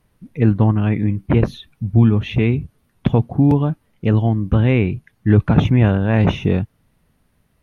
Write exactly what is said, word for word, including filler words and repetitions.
Elle donnerait une pièce boulochée trop court, elle rendrait le cachemire rêche.